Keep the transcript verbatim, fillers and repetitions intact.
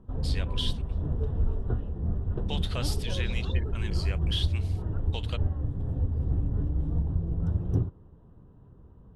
yapmıştım. Podcast üzerine içerik analizi yapmıştım. Podcast